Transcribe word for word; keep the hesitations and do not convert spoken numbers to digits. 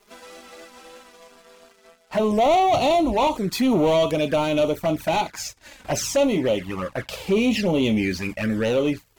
Hello and welcome to We're All Gonna Die and Other Fun Facts, a semi-regular, occasionally amusing, and rarely